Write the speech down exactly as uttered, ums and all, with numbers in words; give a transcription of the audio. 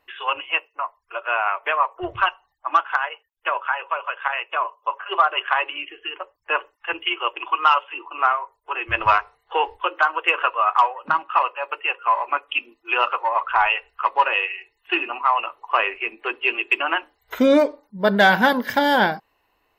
สวนเฮ็ดเนาะแล้วก็แบบว่าปลูกผักเอามาขายเจ้าขายค่อยๆขายเจ้าก็คือว่าได้ขายดีซื่อๆแต่ทันทีก็เป็นคนลาวซื้อคนลาวบ่ได้แม่นว่าพวกคนต่างประเทศเขาก็เอานำเข้าแต่ประเทศเขาเอามากินเหลือเขาก็เอาขายเขาบ่ได้ซื้อนำเฮาเนาะค่อยเห็นตัวจริงนี่เป็นเท่านั้นคือบรรดาห้านค้า